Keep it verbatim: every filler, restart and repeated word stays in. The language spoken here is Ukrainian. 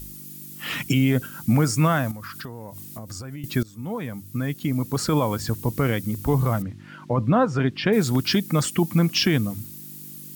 І ми знаємо, що в завіті з Ноєм, на який ми посилалися в попередній програмі, одна з речей звучить наступним чином.